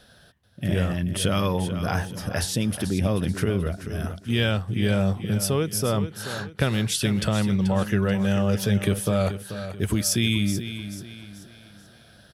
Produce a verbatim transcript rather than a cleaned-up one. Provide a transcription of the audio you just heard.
And yeah, yeah, so, so that, that seems to be holding true right true. now. Yeah, yeah, yeah. And so it's, yeah, um, so it's um, kind of an interesting time in the market right now. I think if uh, if we see